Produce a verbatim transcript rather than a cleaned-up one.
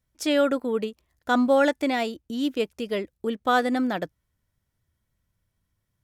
ഉച്ചയോടുകൂടി കമ്പോളത്തിനായി ഈ വ്യക്തികൾ ഉൽപ്പാദനം നടത്തുന്നു.